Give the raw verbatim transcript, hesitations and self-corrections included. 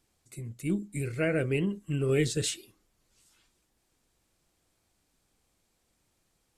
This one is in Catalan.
Distintiu i rarament no és així.